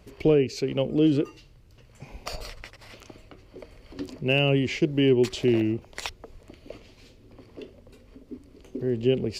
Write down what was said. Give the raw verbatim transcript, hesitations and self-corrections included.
place so you don't lose it. Now you should be able to very gently